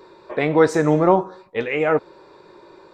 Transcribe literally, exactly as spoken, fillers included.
Tengo ese número, el A R